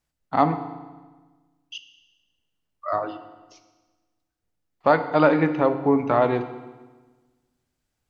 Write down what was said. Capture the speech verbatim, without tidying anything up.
عم أعيد. فجأة لقيتها وكنت عارف.